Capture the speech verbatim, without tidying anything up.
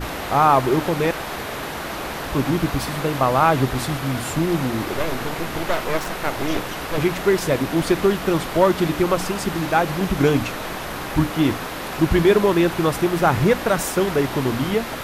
Ah, eu começo produto, eu preciso da embalagem, eu preciso do insumo, né? Então tem toda essa cadeia que a gente percebe. O setor de transporte, ele tem uma sensibilidade muito grande, porque no primeiro momento que nós temos a retração da economia,